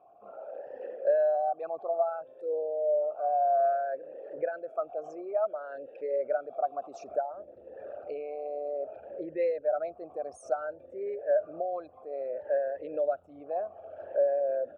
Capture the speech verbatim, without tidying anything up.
Eh, abbiamo trovato eh, grande fantasia ma anche grande pragmaticità e idee veramente interessanti, eh, molte eh, innovative, eh,